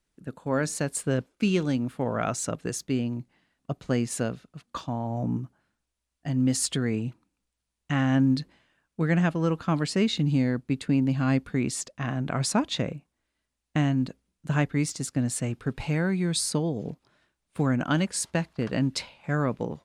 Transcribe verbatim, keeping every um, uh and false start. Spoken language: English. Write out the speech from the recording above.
The chorus sets the feeling for us of this being a place of, of calm and mystery. And we're going to have a little conversation here between the high priest and Arsace. And the high priest is going to say, prepare your soul for an unexpected and terrible